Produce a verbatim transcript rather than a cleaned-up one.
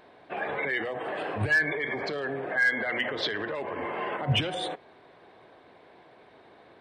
There you go. Then it will turn and then we consider it open. I'm just